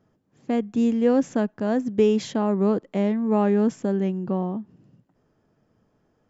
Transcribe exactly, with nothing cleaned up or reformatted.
Fidelio Circus Bayshore Road and Royal Selangor